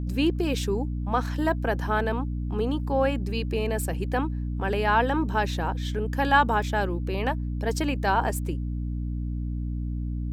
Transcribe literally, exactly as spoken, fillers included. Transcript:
द्वीपेषु मह्ल प्रधानं मिनिकोय् द्वीपेन सहितं मलयाळं भाषा शृङ्खला भाषारूपेण प्रचलिता अस्ति।